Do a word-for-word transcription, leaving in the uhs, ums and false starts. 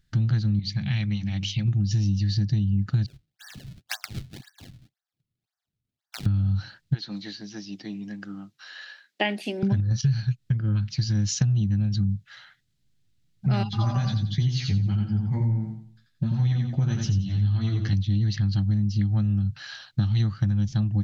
跟各种女生暧昧来填补自己，就是对于各种，呃，各种就是自己对于那个感情，可能是那个就是生理的那种，嗯，就是那种追求吧，然后。然后又过了几年，然后又感觉又想找个人结婚了，然后又和那个张博。